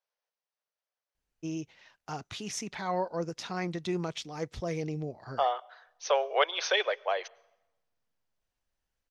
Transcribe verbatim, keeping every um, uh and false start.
the uh, P C power or the time to do much live play anymore. Uh, so when you say like live